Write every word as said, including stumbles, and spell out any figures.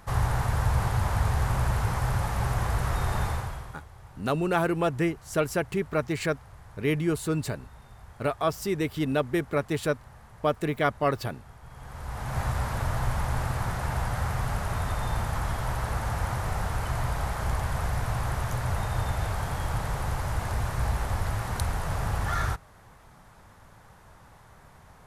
नमुनाहरूमध्ये सडसट्ठी प्रतिसत रेडियो सुन्छन् र अस्सीदेखि नब्बे प्रतिसत पत्रिका पढ्छन्।